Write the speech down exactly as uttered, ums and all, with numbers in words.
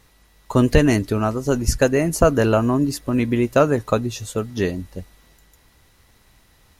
Contenente una data di scadenza della non disponibilità del codice sorgente.